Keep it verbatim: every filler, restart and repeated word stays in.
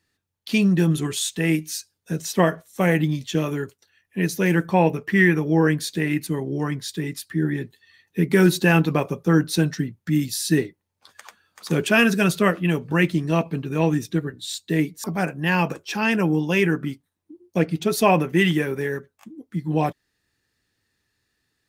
kingdoms or states that start fighting each other. And it's later called the period of the Warring States or Warring States period. It goes down to about the third century B C. So China's going to start, you know, breaking up into the, all these different states about it now, but China will later be, like you just saw in the video there, you can watch,